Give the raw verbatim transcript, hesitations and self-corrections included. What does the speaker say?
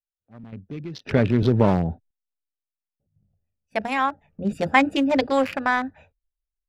are my biggest treasures of all. 小朋友，你喜欢今天的故事吗？